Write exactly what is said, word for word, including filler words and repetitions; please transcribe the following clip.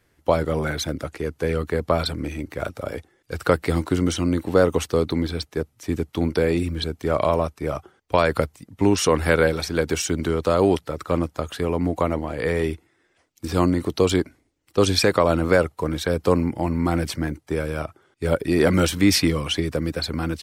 paikalleen sen takia, että ei oikein pääse mihinkään. Tai, että kaikkihan kysymys on niin kuin verkostoitumisesta ja siitä tuntee ihmiset ja alat ja paikat. Plus on hereillä silleen, että jos syntyy jotain uutta, että kannattaako olla mukana vai ei. Niin se on niin kuin tosi, tosi sekalainen verkko, niin se, että on, on managementtia ja, ja, ja myös visio siitä, mitä se